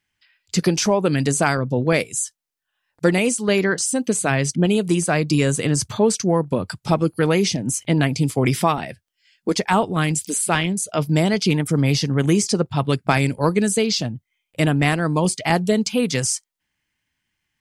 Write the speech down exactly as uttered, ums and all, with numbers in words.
to control them in desirable ways. Bernays later synthesized many of these ideas in his post-war book, Public Relations, in nineteen forty-five, which outlines the science of managing information released to the public by an organization in a manner most advantageous